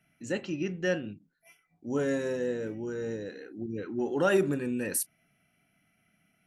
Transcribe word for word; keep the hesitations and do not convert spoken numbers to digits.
ذكي جدا و... و... و... وقريب من الناس.